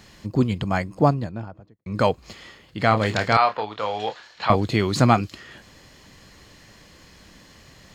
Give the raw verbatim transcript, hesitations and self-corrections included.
官員同埋軍人咧係發出警告。而家為大家報道頭條新聞。